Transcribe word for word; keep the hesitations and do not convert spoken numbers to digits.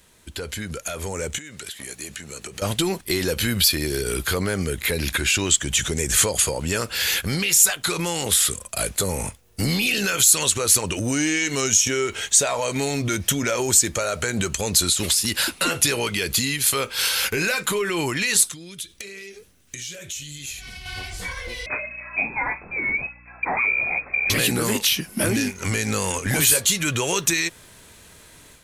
ta pub avant la pub, parce qu'il y a des pubs un peu partout, et la pub c'est euh, quand même quelque chose que tu connais fort fort bien, mais ça commence, attends, mille neuf cent soixante, oui monsieur, ça remonte de tout là-haut, c'est pas la peine de prendre ce sourcil interrogatif, la colo, les scouts et Jackie. Mais non, mais, mais non, le Jackie de Dorothée.